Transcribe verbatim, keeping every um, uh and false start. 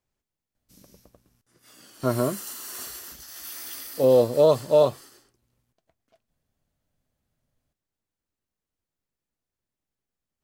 Hı hı. Oh oh oh.